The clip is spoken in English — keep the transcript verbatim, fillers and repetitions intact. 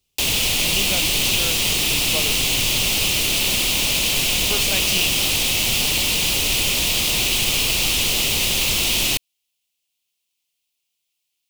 Verse nineteen.